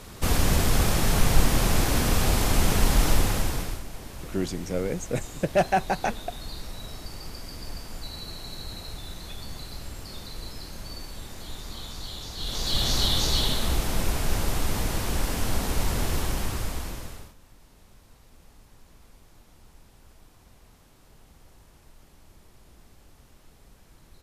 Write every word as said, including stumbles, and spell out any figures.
Cruising, ¿sabes?